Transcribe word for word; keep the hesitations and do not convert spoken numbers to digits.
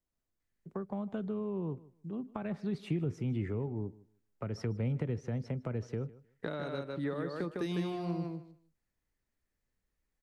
Por conta do, do, parece do estilo, assim, de jogo. Pareceu bem interessante, sempre pareceu. Cara, pior que eu tenho